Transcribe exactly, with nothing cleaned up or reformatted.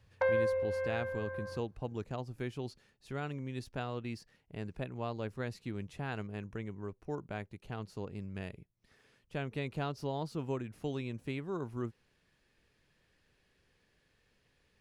Municipal staff will consult public health officials surrounding municipalities and the Pet and Wildlife Rescue in Chatham and bring a report back to Council in May. Chatham County Council also voted fully in favor of re-